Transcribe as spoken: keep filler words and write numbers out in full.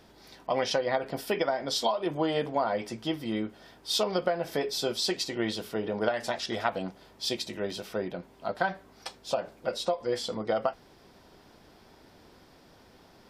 I'm going to show you how to configure that in a slightly weird way to give you some of the benefits of six degrees of freedom without actually having six degrees of freedom. Okay, so let's stop this and we'll go back.